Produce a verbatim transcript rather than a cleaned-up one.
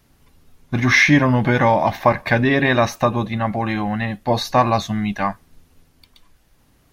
Riuscirono però a far cadere la statua di Napoleone posta alla sommità.